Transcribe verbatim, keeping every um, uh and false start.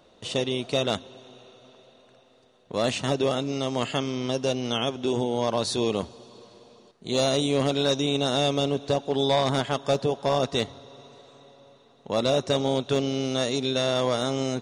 شريك له، وأشهد أن محمدًا عبده ورسوله. يا أيها الذين آمنوا اتقوا الله حق تقاته ولا تموتن إلا وأنتم